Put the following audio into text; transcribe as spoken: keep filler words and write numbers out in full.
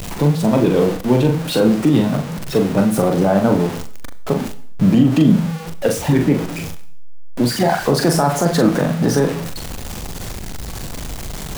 तुम समझ रहे हो, वो जब चलती है ना, जब बंद सवर जाए ना वो, तो ब्यूटी एस्थेटिक उसके उसके साथ साथ चलते हैं। जैसे